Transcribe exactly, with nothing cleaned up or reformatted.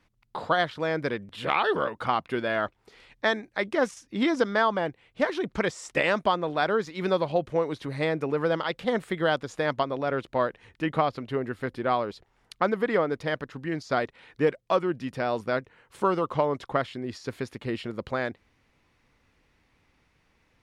crash landed a gyrocopter there. And I guess he is a mailman. He actually put a stamp on the letters, even though the whole point was to hand deliver them. I can't figure out the stamp on the letters part. It did cost him two hundred fifty dollars. On the video on the Tampa Tribune site, they had other details that further call into question the sophistication of the plan.